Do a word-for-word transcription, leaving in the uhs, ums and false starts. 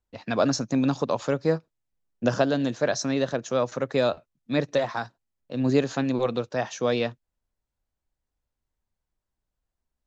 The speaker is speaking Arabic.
احنا بقالنا سنتين بناخد افريقيا، ده خلى ان الفرقه السنه دي دخلت شويه افريقيا مرتاحه، المدير الفني برضه ارتاح شويه.